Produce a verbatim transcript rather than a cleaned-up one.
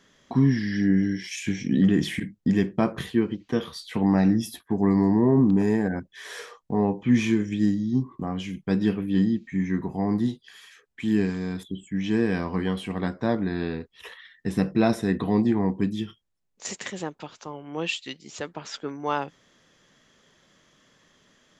coup, je, je- je- il est, je suis- il est pas prioritaire sur ma liste pour le moment, mais euh, en plus je vieillis, ben, je vais pas dire vieillis, puis je grandis, puis euh, ce sujet euh, revient sur la table et, et sa place, elle grandit, on peut dire. C'est très important. Moi, je te dis ça parce que moi,